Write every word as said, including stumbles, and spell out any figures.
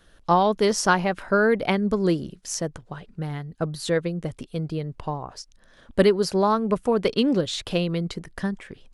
"All this I have heard and believe," said the white man, observing that the Indian paused. "But it was long before the English came into the country.